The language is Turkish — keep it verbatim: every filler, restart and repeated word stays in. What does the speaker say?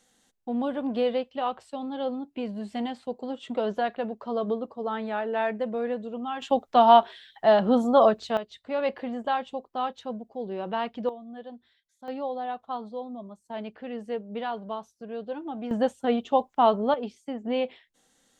Umarım gerekli aksiyonlar alınıp bir düzene sokulur. Çünkü özellikle bu kalabalık olan yerlerde böyle durumlar çok daha e, hızlı açığa çıkıyor ve krizler çok daha çabuk oluyor. Belki de onların sayı olarak fazla olmaması hani krizi biraz bastırıyordur ama bizde sayı çok fazla, işsizliği